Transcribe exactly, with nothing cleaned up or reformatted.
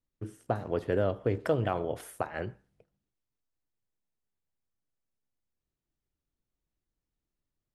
饭，我觉得会更让我烦。